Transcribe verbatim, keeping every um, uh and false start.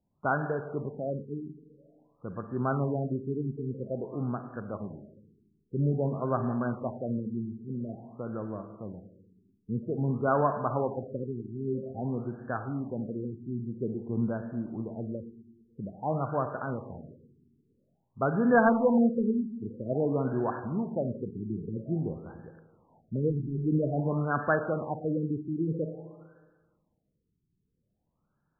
tanda kebesaran ini seperti mana yang diturunkan kepada umat terdahulu. Kemudian Allah memerintahkan Nabi Muhammad sallallahu alaihi wasallam untuk menjawab bahawa perkara ini hanya diketahui dan berlaku jika dikehendaki oleh Allah Subhanahu wa taala sahaja. Baginda hanya mengetahui perkara yang diwahyukan kepada baginda sahaja. Baginda hanya menyampaikan apa yang diturunkan